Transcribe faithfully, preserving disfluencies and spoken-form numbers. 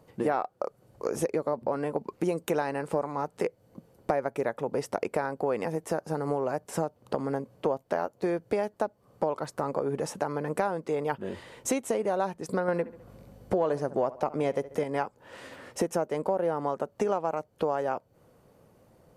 Niin. Ja se, joka on niin kuin jenkkiläinen formaatti päiväkirjaklubista ikään kuin. Ja sitten se sanoi mulle, että sä oot tommonen tuottajatyyppi, että polkastaanko yhdessä tämmöinen käyntiin. Ja niin. Sitten se idea lähti, sitten mä menin puolisen vuotta mietittiin ja sitten saatiin Korjaamolta tila varattua ja